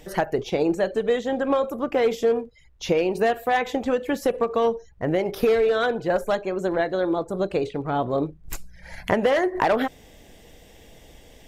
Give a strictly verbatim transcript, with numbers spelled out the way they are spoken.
Have to change that division to multiplication, change that fraction to its reciprocal, and then carry on just like it was a regular multiplication problem. And then I don't have